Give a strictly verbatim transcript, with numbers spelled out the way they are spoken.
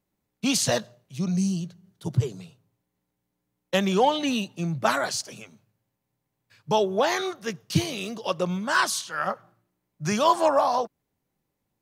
He said, you need to pay me. And he only embarrassed him. But when the king or the master, the overall